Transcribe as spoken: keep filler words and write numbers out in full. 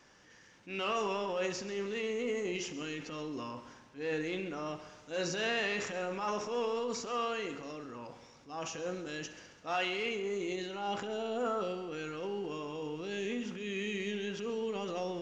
No esnim lishmoit Allah verinna lezecher malchus oy korro lashemesh vayizrachu vero veizgin zurazal